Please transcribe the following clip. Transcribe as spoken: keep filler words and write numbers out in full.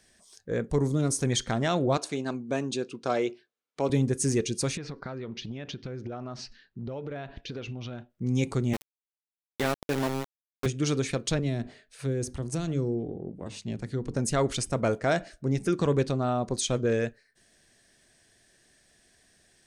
porównując te mieszkania, łatwiej nam będzie tutaj podjąć decyzję, czy coś jest okazją, czy nie, czy to jest dla nas dobre, czy też może niekoniecznie. Ja mam dość duże doświadczenie w sprawdzaniu właśnie takiego potencjału przez tabelkę, bo nie tylko robię to na potrzeby